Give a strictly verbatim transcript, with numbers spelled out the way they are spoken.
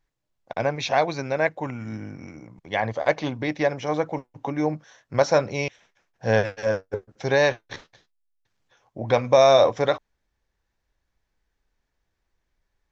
انا مش عاوز ان انا اكل يعني في اكل البيت، يعني مش عاوز اكل كل يوم مثلا ايه، آه، فراخ وجنبها فراخ